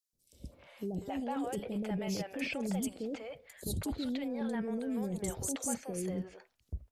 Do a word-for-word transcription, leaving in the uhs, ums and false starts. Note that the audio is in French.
La parole est à Madame Chantal Guittet, pour soutenir l'amendement numéro trois cent seize.